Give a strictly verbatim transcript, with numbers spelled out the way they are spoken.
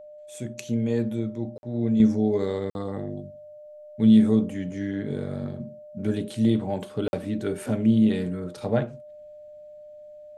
ce qui m'aide beaucoup au niveau, euh, au niveau du, du, euh, de l'équilibre entre la vie de famille et le travail.